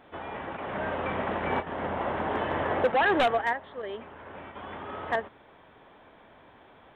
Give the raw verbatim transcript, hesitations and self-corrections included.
The water level actually has